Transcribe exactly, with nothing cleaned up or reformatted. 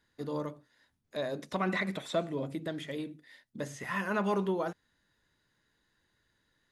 اداره. آه، طبعا دي حاجه تحسب له، اكيد ده مش عيب. بس انا برضو